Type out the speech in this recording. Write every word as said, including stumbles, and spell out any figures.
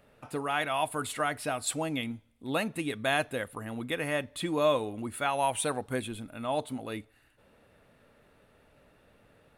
The right, Alford strikes out swinging. Lengthy at bat there for him. We get ahead two oh, and we foul off several pitches, and, and ultimately